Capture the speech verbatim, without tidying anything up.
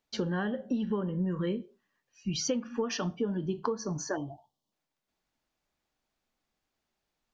internationale Yvonne Murray fut cinq fois championne d'Écosse en salle.